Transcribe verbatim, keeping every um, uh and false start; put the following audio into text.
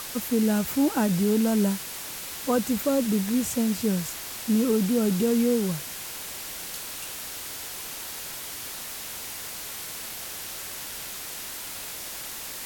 Wọ́n fìlà fún Àdìó lọ́la, forty-four degrees Celsius ní ojú ọjọ́ yóò wà.